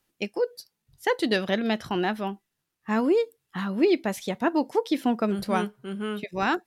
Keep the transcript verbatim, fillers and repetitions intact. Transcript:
Écoute, ça, tu devrais le mettre en avant. Ah oui? Ah oui, parce qu'il y a pas beaucoup qui font comme Mmh toi, mh, mmh mh. tu vois?